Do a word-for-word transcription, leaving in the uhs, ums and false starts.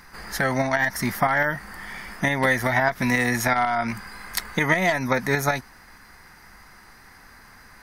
so it won't actually fire. Anyways, what happened is um, it ran, but there's like